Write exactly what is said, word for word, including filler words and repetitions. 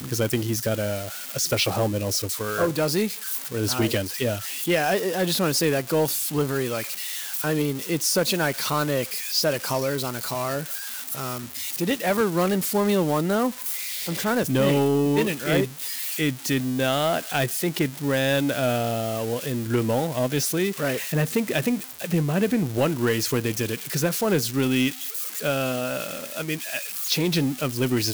because I think he's got a, a special helmet also for. Oh, does he? For this I, weekend, yeah. Yeah, I, I just want to say that Gulf livery, like, I mean, it's such an iconic set of colors on a car. Um, did it ever run in Formula One though? I'm trying to think. No, it didn't, right? It, it did not. I think it ran uh, well in Le Mans, obviously. Right. And I think I think there might have been one race where they did it, because F one is really. Uh, I mean, changing of liveries is